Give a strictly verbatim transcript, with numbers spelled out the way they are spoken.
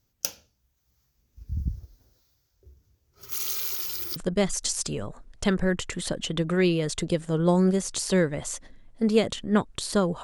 The best steel, tempered to such a degree as to give the longest service, and yet not so